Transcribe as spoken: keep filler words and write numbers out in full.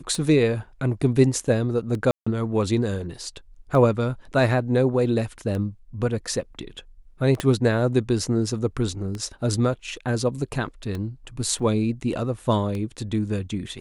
severe and convinced them that the governor was in earnest. However, they had no way left them but accept it, and it was now the business of the prisoners as much as of the captain to persuade the other five to do their duty.